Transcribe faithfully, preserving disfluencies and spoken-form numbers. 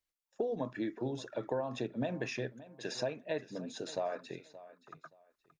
Former pupils are granted membership to Saint Edmund Society.